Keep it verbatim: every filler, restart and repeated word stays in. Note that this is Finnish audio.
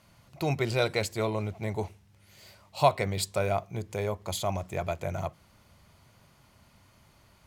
Tumpilla selkeästi ollut nyt niinku hakemista ja nyt ei olekaan samat jäbät enää